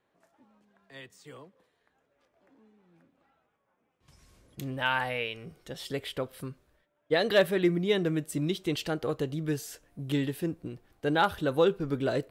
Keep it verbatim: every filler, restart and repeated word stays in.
Ezio? Nein, das Schleckstopfen. Die Angreifer eliminieren, damit sie nicht den Standort der Diebesgilde finden. Danach La Volpe begleiten